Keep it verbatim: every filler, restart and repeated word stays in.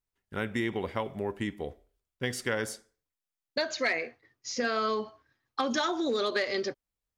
and I'd be able to help more people. Thanks, guys. That's right. So I'll delve a little bit into